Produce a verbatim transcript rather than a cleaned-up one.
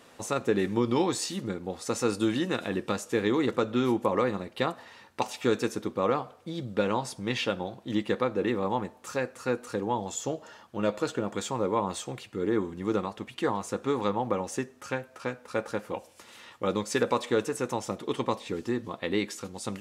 L'enceinte elle est mono aussi, mais bon ça ça se devine, elle n'est pas stéréo, il n'y a pas deux haut-parleurs, il n'y en a qu'un. Particularité de cet haut-parleur, il balance méchamment, il est capable d'aller vraiment mais très très très loin en son. On a presque l'impression d'avoir un son qui peut aller au niveau d'un marteau-piqueur, hein. Ça peut vraiment balancer très très très très fort. Voilà, donc c'est la particularité de cette enceinte. Autre particularité, bon, elle est extrêmement simple.